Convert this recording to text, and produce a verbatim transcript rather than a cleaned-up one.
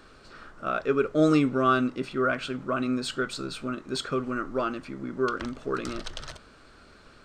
Uh, it would only run if you were actually running the script, so this wouldn't, this code wouldn't run if you, we were importing it.